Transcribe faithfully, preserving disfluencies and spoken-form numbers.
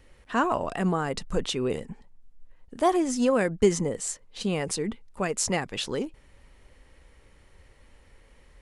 "How am I to put you in?" "That is your business," she answered, quite snappishly.